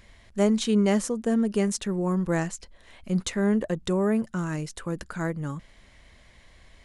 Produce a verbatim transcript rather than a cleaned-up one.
Then she nestled them against her warm breast and turned adoring eyes toward the cardinal.